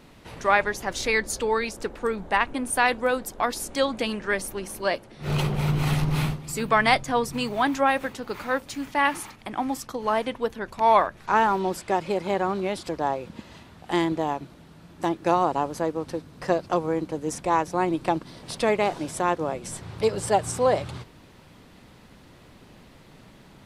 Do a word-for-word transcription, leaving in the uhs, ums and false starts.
Drivers have shared stories to prove back inside roads are still dangerously slick. Sue Barnett tells me one driver took a curve too fast and almost collided with her car. I almost got hit head on yesterday, and uh, thank God I was able to cut over into this guy's lane. He come straight at me sideways. It was that slick.